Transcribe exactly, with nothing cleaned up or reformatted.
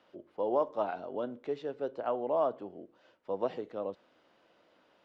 فوقع وانكشفت عوراته فضحك رسول